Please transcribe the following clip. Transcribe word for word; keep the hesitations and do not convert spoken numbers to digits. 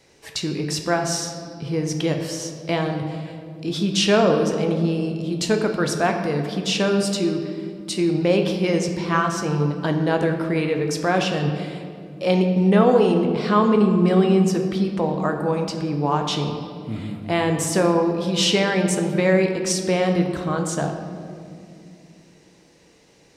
to express his gifts. And he chose, and he, he took a perspective, he chose to, to make his passing another creative expression, and knowing how many millions of people are going to be watching. Mm-hmm. And so he's sharing some very expanded concept